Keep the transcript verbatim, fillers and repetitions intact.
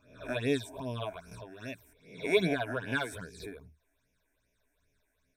That is falling off a cliff. And you got red noses too.